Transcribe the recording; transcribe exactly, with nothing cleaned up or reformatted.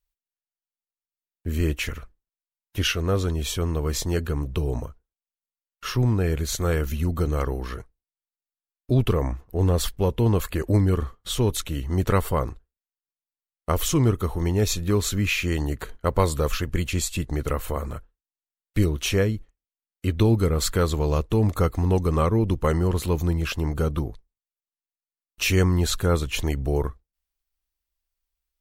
Вечер. Тишина занесенного снегом дома. Шумная лесная вьюга наружу. Утром у нас в Платоновке умер Соцкий, Митрофан. А в сумерках у меня сидел священник, опоздавший причастить Митрофана. Пил чай и долго рассказывал о том, как много народу померзло в нынешнем году. Чем не сказочный бор?